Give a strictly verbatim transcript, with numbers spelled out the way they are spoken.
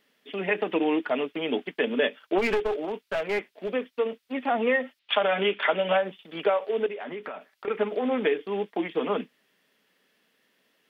해서 들어올 가능성이 높기 때문에 오히려 더 오장의 고백성 이상의 탈환이 가능한 시기가 오늘이 아닐까. 그렇다면 오늘 매수 포지션은